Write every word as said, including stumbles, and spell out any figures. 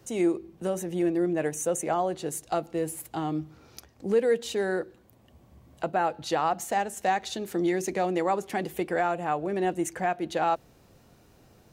To you, those of you in the room that are sociologists, of this um, literature about job satisfaction from years ago, and they were always trying to figure out how women have these crappy jobs.